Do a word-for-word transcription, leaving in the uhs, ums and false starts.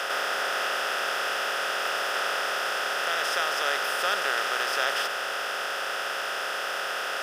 Kind of sounds like thunder, but it's actually